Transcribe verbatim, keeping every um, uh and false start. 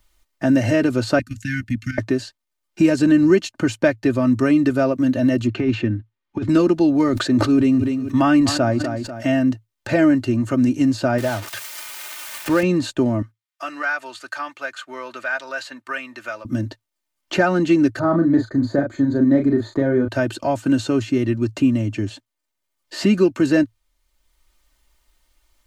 and the head of a psychotherapy practice, he has an enriched perspective on brain development and education, with notable works including Mindsight and Parenting from the Inside Out. Brainstorm unravels the complex world of adolescent brain development, challenging the common misconceptions and negative stereotypes often associated with teenagers. Siegel presents